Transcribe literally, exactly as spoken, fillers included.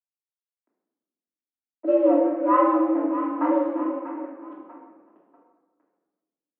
Привет, я Алиса. Алиса.